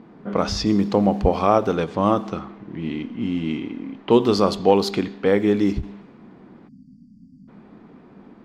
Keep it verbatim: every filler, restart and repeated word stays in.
para cima e toma uma porrada, levanta, e, e todas as bolas que ele pega, ele